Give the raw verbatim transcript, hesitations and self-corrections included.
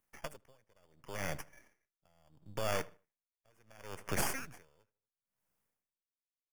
That's a point that I would grant. Um, but as a matter of procedure,